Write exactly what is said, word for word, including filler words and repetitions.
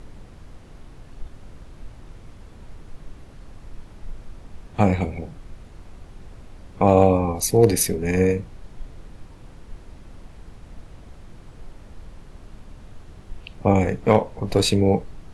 はいはいはい。ああ、そうですよね。はい。あ、私も